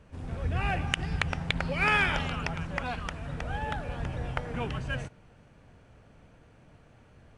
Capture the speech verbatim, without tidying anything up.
Wow! Go.